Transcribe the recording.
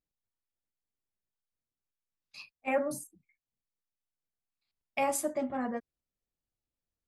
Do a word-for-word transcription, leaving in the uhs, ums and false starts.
Eu não s- Essa temporada